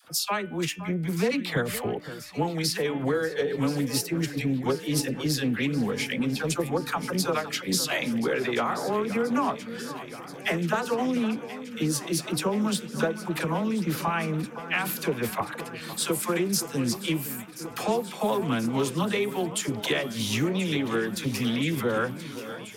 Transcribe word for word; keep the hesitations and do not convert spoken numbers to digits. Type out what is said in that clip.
outside, we should be very careful when we say where, uh, when we distinguish between what is and isn't greenwashing in terms of what companies are actually saying, where they are or they're not. And that only is, is it's almost that we can only define after the fact. So for instance, if Paul Polman was not able to get Unilever to deliver